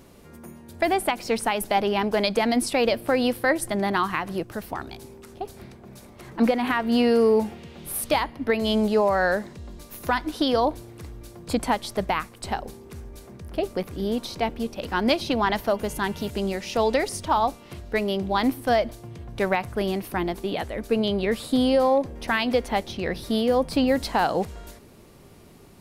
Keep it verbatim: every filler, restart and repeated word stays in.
For this exercise, Betty, I'm going to demonstrate it for you first, and then I'll have you perform it. Okay? I'm going to have you step, bringing your front heel to touch the back toe. Okay, with each step you take. On this, you want to focus on keeping your shoulders tall, bringing one foot directly in front of the other, bringing your heel, trying to touch your heel to your toe.